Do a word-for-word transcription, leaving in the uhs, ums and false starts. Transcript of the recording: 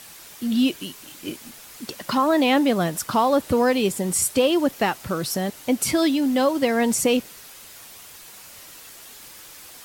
you, you call an ambulance, call authorities, and stay with that person until you know they're in safe